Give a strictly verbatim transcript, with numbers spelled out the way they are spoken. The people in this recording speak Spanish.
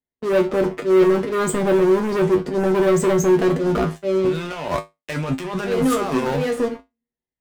porque no querías hacer lo mismo, es decir, tú no querías ir a sentarte a un café. No, el motivo del enfado... No,